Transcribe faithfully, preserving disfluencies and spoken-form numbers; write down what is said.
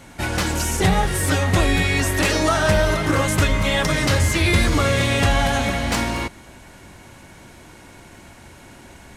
Сердце выстрела просто невыносимое.